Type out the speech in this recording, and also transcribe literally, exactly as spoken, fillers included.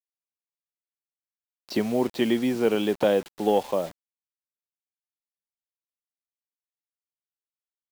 Тимур телевизора летает плохо.